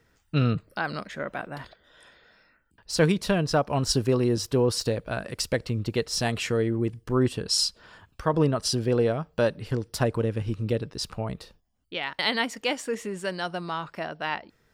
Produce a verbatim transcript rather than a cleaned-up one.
Mm. I'm not sure about that. So he turns up on Servilia's doorstep, uh, expecting to get sanctuary with Brutus. Probably not Servilia, but he'll take whatever he can get at this point. Yeah, and I guess this is another marker that